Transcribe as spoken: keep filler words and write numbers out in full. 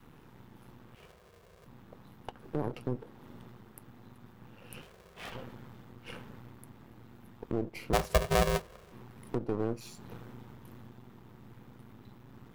atmet and trust for the rest.